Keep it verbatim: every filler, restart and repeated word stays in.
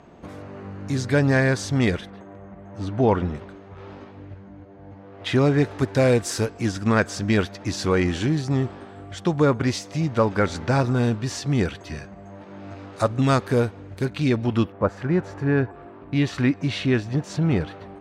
Изгоняя смерть. Сборник. Человек пытается изгнать смерть из своей жизни, чтобы обрести долгожданное бессмертие. Однако, какие будут последствия, если исчезнет смерть?